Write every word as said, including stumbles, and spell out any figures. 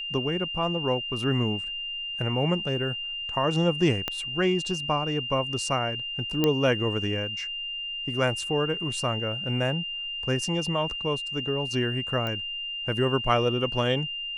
The weight upon the rope was removed, and a moment later Tarzan of the Apes raised his body above the side and threw a leg over the edge. He glanced forward at Usanga, and then, placing his mouth close to the girl's ear, he cried, "Have you ever piloted a plane?"